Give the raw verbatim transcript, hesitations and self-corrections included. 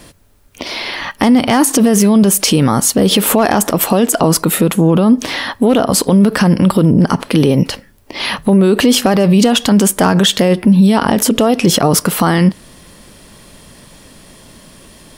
Eine erste Version des Themas, welche vorerst auf Holz ausgeführt wurde, wurde aus unbekannten Gründen abgelehnt. Womöglich war der Widerstand des Dargestellten hier allzu deutlich ausgefallen.